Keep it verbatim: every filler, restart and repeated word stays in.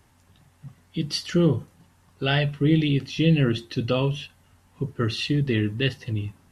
It's true, life really is generous to those who pursue their destiny.